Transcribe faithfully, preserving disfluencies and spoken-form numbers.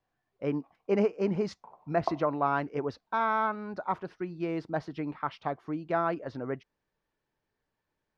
In in in his message online, it was, and after three years messaging hashtag free guy as an original.